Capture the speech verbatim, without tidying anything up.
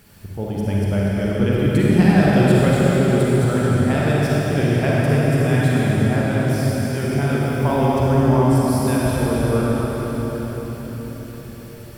pull these things back together. But if you do have those questions, those concerns, you haven't, you know, you haven't taken some action, you haven't, you know, kind of followed through on some steps or